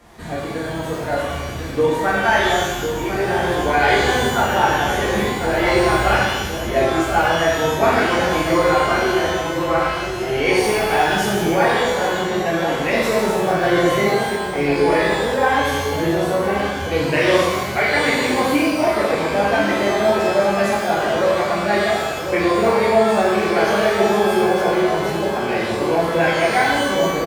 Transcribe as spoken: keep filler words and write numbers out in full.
Nakikita naman sa truck. Dos pantallas, dos pantallas. Wala yung usapan. Wala yung usapan. Y aquí está la compuesta que me dio la pantalla de compuesta. Ese aviso igual está comentando la diferencia. Son pantallas de cuarenta pulgadas. Esos son treinta y dos. Ahorita metimos cinco porque me tratan de meter uno que se va a esa otra pantalla. Pero creo que vamos a abrir la zona de cómo vamos a abrir con cinco pantallas. Vamos a traer acá.